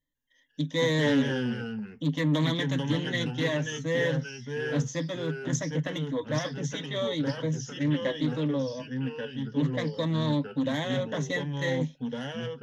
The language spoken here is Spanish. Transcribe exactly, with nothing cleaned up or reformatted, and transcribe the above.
Y que, y que normalmente tiene que hacer, hacer piensan que están equivocadas al principio y después en el capítulo buscan cómo curar al paciente